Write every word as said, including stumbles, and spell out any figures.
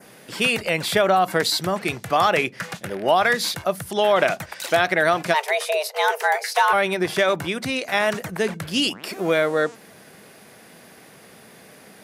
heat and showed off her smoking body in the waters of Florida. Back in her home country, she's known for starring in the show Beauty and the Geek, where we're